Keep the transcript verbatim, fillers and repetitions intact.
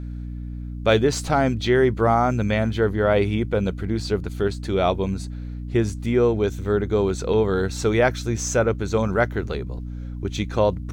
By this time, Jerry Braun, the manager of Uriah Heep and the producer of the first two albums, his deal with Vertigo was over, so he actually set up his own record label, which he called